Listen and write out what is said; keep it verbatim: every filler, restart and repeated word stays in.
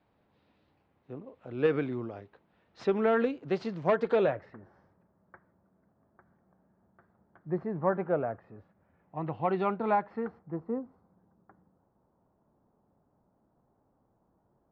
you know, a label you like. Similarly, this is vertical axis. This is vertical axis. On the horizontal axis, this is